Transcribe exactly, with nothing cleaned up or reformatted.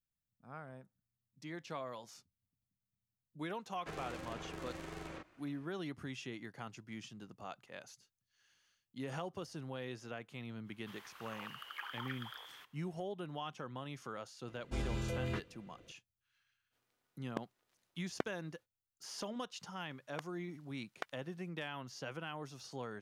All right. Dear Charles, we don't talk about it much, but we really appreciate your contribution to the podcast. You help us in ways that I can't even begin to explain. I mean, you hold and watch our money for us so that we don't spend it too much. You know, you spend so much time every week editing down seven hours of slurs